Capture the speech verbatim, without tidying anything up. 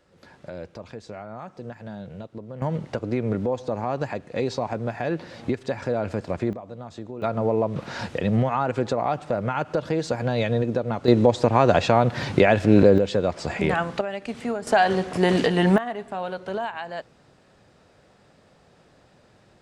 ترخيص الاعلانات ان احنا نطلب منهم تقديم البوستر هذا حق اي صاحب محل يفتح خلال فتره. في بعض الناس يقول انا والله يعني مو عارف الاجراءات، فمع الترخيص احنا يعني نقدر نعطيه البوستر هذا عشان يعرف الارشادات الصحيه. نعم طبعا اكيد في وسائل للمعرفه والاطلاع على